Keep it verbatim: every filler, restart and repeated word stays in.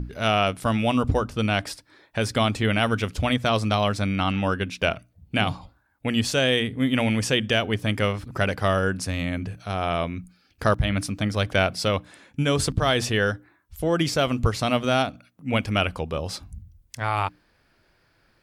uh, from one report to the next, has gone to an average of twenty thousand dollars in non-mortgage debt. Now, wow. when you say, you know, when we say debt, we think of credit cards and um, car payments and things like that. So no surprise here, forty-seven percent of that went to medical bills. Ah.